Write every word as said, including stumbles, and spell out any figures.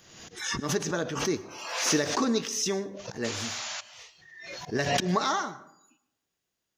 Mais en fait, c'est pas la pureté, c'est la connexion à la vie. La Touma,